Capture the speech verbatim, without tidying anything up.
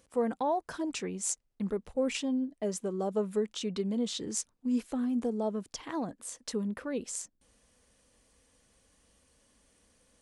For in all countries, in proportion as the love of virtue diminishes, we find the love of talents to increase.